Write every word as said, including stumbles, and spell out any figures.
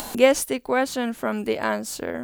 Guess the question from the answer.